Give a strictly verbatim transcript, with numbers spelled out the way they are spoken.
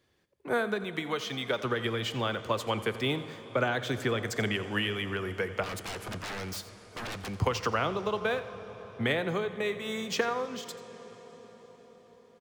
And then you'd be wishing you got the regulation line at plus one fifteen, but I actually feel like it's going to be a really, really big bounce back for the Bruins. They've been pushed around a little bit. Manhood maybe challenged.